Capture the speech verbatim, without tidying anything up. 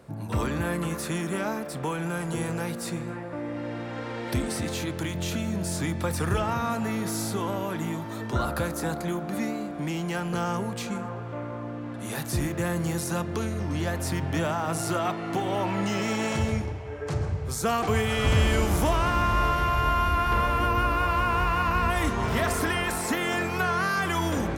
Больно не терять, больно не найти. Тысячи причин сыпать раны солью. Плакать от любви меня научи. Я тебя не забыл, я тебя запомни. Забывай, если сильно любишь.